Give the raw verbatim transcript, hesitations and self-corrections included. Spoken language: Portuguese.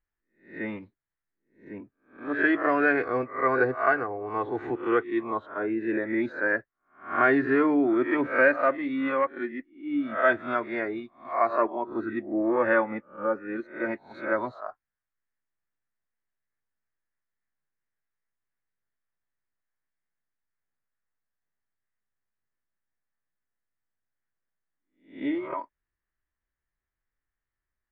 Sim, sim. Não sei pra onde, pra onde a gente vai, não. O nosso futuro aqui do nosso país, ele é meio incerto. Mas eu, eu tenho fé, sabe? E eu acredito que vai vir alguém aí que faça alguma coisa de boa realmente para os brasileiros, que a gente consiga avançar. E